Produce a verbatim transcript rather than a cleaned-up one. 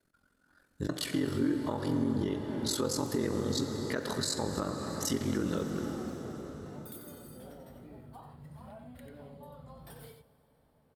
vingt-huit rue Henri Munier, soixante et onze, quatre cent vingt, Thierry-le-Noble.